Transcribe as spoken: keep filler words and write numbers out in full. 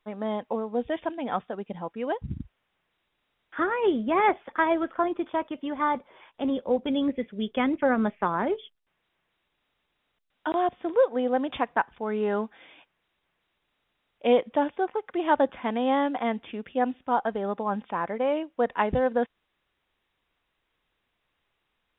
appointment, or was there something else that we could help you with? Hi, yes, I was calling to check if you had any openings this weekend for a massage. Oh, absolutely. Let me check that for you. It does look like we have a ten a.m. and two p.m. spot available on Saturday. Would either of those